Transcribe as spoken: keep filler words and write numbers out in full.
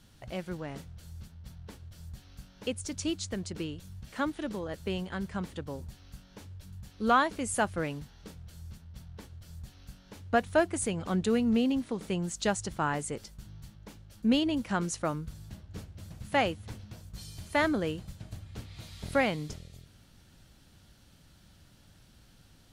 everywhere. It's to teach them to be comfortable at being uncomfortable. Life is suffering, but focusing on doing meaningful things justifies it. Meaning comes from faith, family, friend,